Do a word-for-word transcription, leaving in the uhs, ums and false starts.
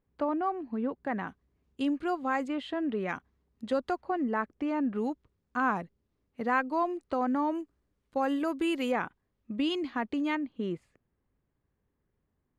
ᱛᱚᱱᱚᱢ ᱦᱩᱭᱩᱜ ᱠᱟᱱᱟ ᱤᱢᱯᱨᱳᱵᱷᱟᱭᱡᱮᱥᱚᱱ ᱨᱮᱭᱟᱜ ᱡᱚᱛᱚᱠᱷᱚᱱ ᱞᱟᱹᱠᱛᱤᱭᱟᱱ ᱨᱩᱯ ᱟᱨ ᱨᱟᱜᱚᱢ ᱛᱚᱱᱚᱢ ᱯᱚᱞᱞᱚᱵᱤ ᱨᱮᱭᱟᱜ ᱵᱤᱱ ᱦᱟᱹᱴᱤᱧᱟᱱ ᱦᱤᱸᱥ ᱾